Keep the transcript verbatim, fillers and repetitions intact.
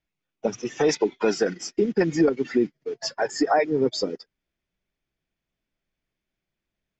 dass die Facebook-Präsenz intensiver gepflegt wird als die eigene Website.